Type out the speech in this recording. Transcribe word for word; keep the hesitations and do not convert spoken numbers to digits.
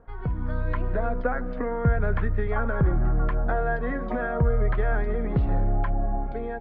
That dark floor and I'm sitting underneath. All of this now, we can't give me shit.